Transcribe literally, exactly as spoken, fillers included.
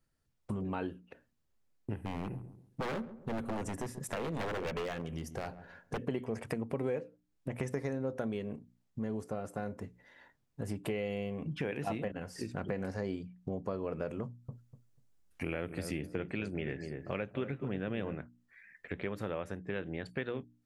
un mal. Ujú. Bueno, ya me convenciste, está bien, lo agregaré a mi lista de películas que tengo por ver, ya que este género también me gusta bastante. Así que Chévere, sí. apenas, Es- apenas ahí, como para guardarlo. Claro que Claro sí, que sí, espero que los espero que los mires. mires. Ahora tú Ahora tú recomiéndame recomiendas. una. Creo que hemos hablado bastante de las mías, pero